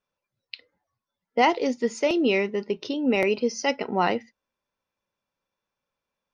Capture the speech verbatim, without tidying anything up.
That is the same year that the king married his second wife.